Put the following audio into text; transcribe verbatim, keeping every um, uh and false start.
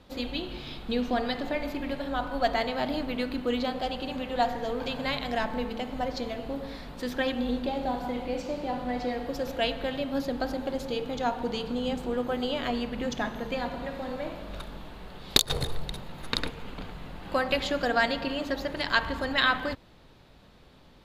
किसी भी new phone में। तो फ्रेंड इसी वीडियो में हम आपको बताने वाले हैं। वीडियो की पूरी जानकारी के लिए वीडियो लास्ट तक जरूर देखना है। अगर आपने अभी तक हमारे चैनल को सब्सक्राइब नहीं किया है तो आपसे रिक्वेस्ट है कि आप हमारे चैनल को सब्सक्राइब कर लें। बहुत सिंपल सिंपल स्टेप है जो आपको देखनी है, फॉलो करनी है। आइए वीडियो स्टार्ट करते हैं। आप अपने फ़ोन में कॉन्टैक्ट शो करवाने के लिए सबसे पहले आपके फ़ोन में आपको